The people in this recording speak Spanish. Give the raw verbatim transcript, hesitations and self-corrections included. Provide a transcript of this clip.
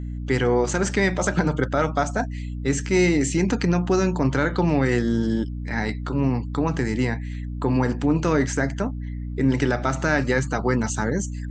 Pero ¿sabes qué me pasa cuando preparo pasta? Es que siento que no puedo encontrar como el, ay, ¿cómo, cómo te diría? Como el punto exacto en el que la pasta ya está buena, ¿sabes?